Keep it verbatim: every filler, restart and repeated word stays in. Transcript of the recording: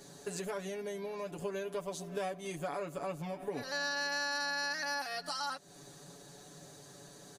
الزفاف هنا ميمون ودخول القفص الذهبي فألف ألف مبروك.